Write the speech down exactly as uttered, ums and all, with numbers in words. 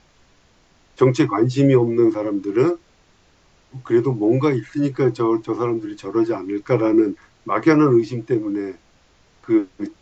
정치에 관심이 없는 사람들은 그래도 뭔가 있으니까 저, 저 사람들이 저러지 않을까라는 막연한 의심 때문에 그